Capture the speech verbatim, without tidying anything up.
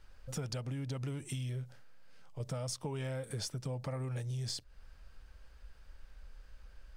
W W E. Otázkou je, jestli to opravdu není